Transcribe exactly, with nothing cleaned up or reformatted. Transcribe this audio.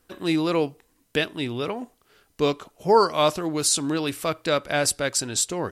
Bentley Little, Bentley Little book, horror author with some really fucked up aspects in his story.